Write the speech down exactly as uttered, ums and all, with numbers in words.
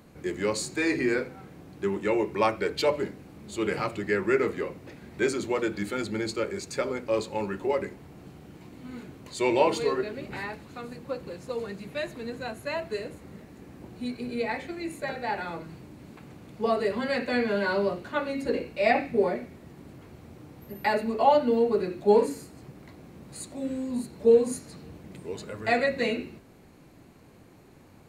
If y'all stay here, y'all will block their chopping, so they have to get rid of y'all. This is what the defense minister is telling us on recording. So long story. Wait, let me add something quickly. So when defense minister said this, he, he actually said that, um, well, the one hundred thirty million dollars will come into the airport. As we all know, with the ghost schools, ghost, ghost everything. everything,